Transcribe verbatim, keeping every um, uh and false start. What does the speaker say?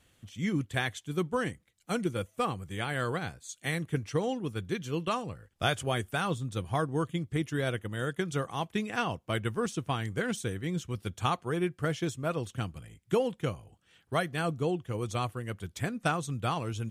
You taxed to the brink, under the thumb of the I R S, and controlled with a digital dollar. That's why thousands of hardworking, patriotic Americans are opting out by diversifying their savings with the top-rated precious metals company, Goldco. Right now, Goldco is offering up to ten thousand dollars in